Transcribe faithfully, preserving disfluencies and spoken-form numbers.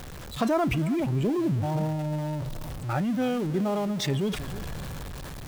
사자란 비중이 어느 정도입니까? 어, 많이들 우리나라는 제조